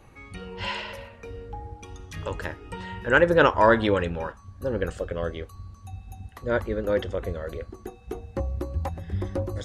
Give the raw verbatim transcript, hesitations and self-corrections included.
Okay. I'm not even gonna argue anymore. I'm not even gonna fucking argue. Not even going to fucking argue.